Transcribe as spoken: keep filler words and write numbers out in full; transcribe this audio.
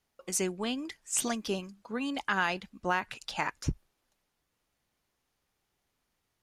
is a winged, slinking, green-eyed black cat.